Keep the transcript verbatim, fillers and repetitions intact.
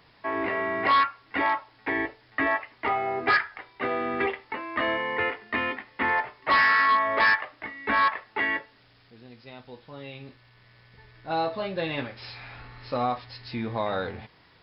Here's an example playing uh, playing dynamics. Soft to hard.